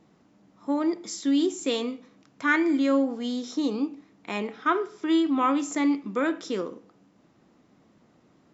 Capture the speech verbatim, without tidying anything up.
Hon Sui Sen, Tan Leo Wee Hin and Humphrey Morrison Burkill